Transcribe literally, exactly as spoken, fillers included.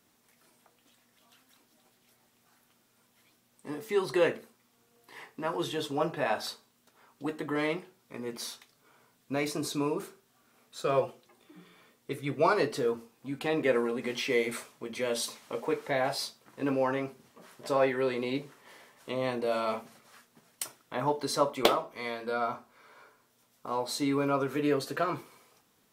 And it feels good. And that was just one pass with the grain, and it's nice and smooth. So if you wanted to, you can get a really good shave with just a quick pass in the morning. That's all you really need. And uh, I hope this helped you out, and uh, I'll see you in other videos to come.